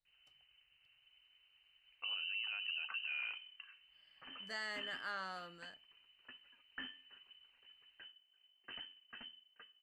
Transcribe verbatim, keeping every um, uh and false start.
then um